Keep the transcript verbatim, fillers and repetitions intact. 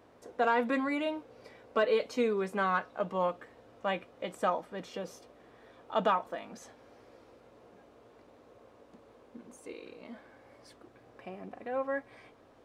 that I've been reading, but it too is not a book like itself. It's just about things. Let's see. Pan back over.